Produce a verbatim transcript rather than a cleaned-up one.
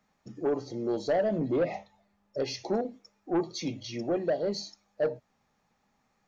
ur telluẓ ara mliḥ acku ur tt-yeǧǧi wallaɣ-is ad